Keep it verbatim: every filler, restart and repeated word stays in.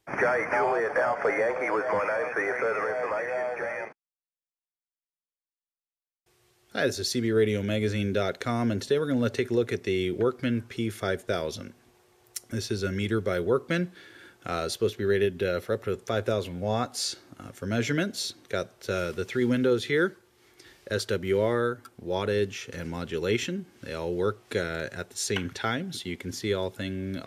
J Juliet Alpha Yankee was my name for your further information. Hi, this is C B Radio Magazine dot com, and today we're going to take a look at the Workman P five thousand. This is a meter by Workman. Uh, it's supposed to be rated uh, for up to five thousand watts uh, for measurements. Got uh, the three windows here, S W R, wattage, and modulation. They all work uh, at the same time, so you can see all thing,